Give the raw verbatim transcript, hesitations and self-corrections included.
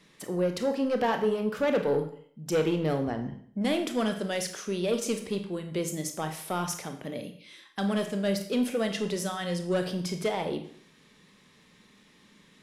We're talking about the incredible Debbie Millman. Named one of the most creative people in business by Fast Company and one of the most influential designers working today.